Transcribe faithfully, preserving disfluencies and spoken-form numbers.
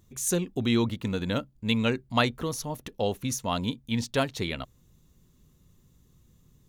Excel ഉപയോഗിക്കുന്നതിന് നിങ്ങൾ Microsoft office വാങ്ങി ഇൻസ്റ്റാൾ ചെയ്യണം.